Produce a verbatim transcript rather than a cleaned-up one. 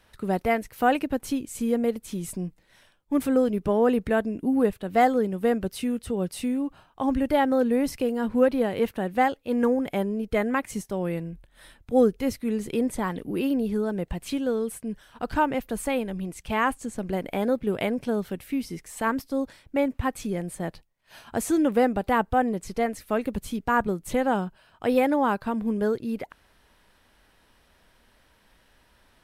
skulle være Dansk Folkeparti, siger Mette Thiesen. Hun forlod Nye Borgerlige blot en uge efter valget i november tyve toogtyve, og hun blev dermed løsgænger hurtigere efter et valg end nogen anden i Danmarks historien. Bruddet det skyldes interne uenigheder med partiledelsen og kom efter sagen om hendes kæreste, som blandt andet blev anklaget for et fysisk sammenstød med en partiansat. Og siden november der er båndene til Dansk Folkeparti bare blevet tættere, og i januar kom hun med i et